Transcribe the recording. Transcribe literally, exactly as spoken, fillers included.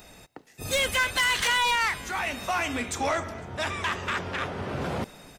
You come back here! Try and find me, twerp!